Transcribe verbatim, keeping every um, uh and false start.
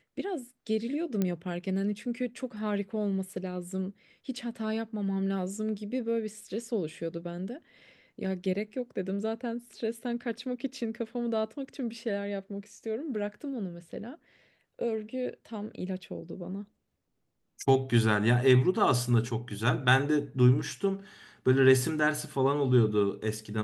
Biraz geriliyordum yaparken hani çünkü çok harika olması lazım. Hiç hata yapmamam lazım gibi böyle bir stres oluşuyordu bende. Ya gerek yok dedim. Zaten stresten kaçmak için, kafamı dağıtmak için bir şeyler yapmak istiyorum. Bıraktım onu mesela. Örgü tam ilaç oldu bana. Çok güzel. Ya Ebru da aslında çok güzel. Ben de duymuştum. Böyle resim dersi falan oluyordu eskiden